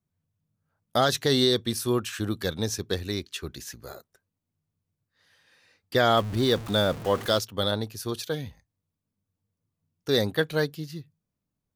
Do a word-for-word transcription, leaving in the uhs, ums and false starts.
आज का ये एपिसोड शुरू करने से पहले एक छोटी सी बात। क्या आप भी अपना पॉडकास्ट बनाने की सोच रहे हैं? तो एंकर ट्राई कीजिए।